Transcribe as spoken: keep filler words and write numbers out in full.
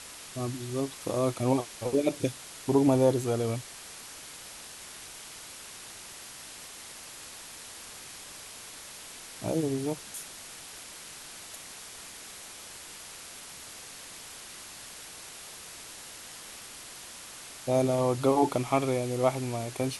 آه بالظبط، اه كان وقت وقت خروج مدارس غالبا. ايوه بالظبط. لا لا، هو الجو كان حر يعني، الواحد ما كانش